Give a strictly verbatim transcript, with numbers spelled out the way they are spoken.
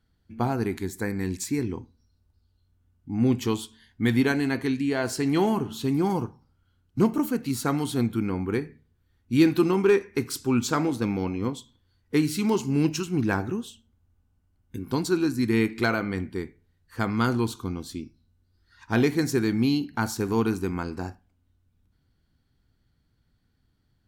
Padre que está en el cielo. Muchos me dirán en aquel día: Señor, Señor, ¿no profetizamos en tu nombre? ¿Y en tu nombre expulsamos demonios e hicimos muchos milagros? Entonces les diré claramente: jamás los conocí. Aléjense de mí, hacedores de maldad.